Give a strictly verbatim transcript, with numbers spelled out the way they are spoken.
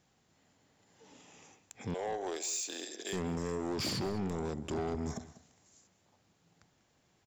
новые серии моего шумного дома